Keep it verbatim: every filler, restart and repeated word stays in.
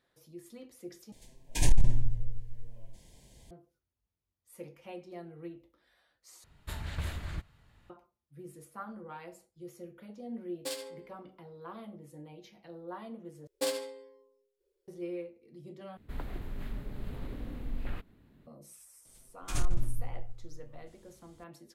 You sleep sixteen circadian rhythm. So with the sunrise, your circadian rhythm become aligned with the nature, aligned with the, the you do not sunset to the bed, because sometimes it's